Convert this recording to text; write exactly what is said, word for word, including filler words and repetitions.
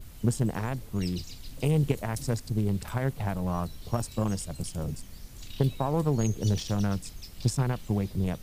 listen ad-free, and get access to the entire catalog plus bonus episodes, then follow the link in the show notes to sign up for Wake Me Up